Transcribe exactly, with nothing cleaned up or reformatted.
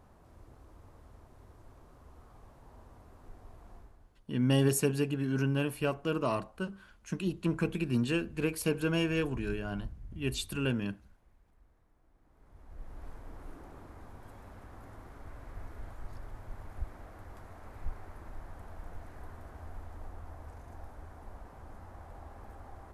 E, Meyve sebze gibi ürünlerin fiyatları da arttı. Çünkü iklim kötü gidince direkt sebze meyveye vuruyor yani. Yetiştirilemiyor.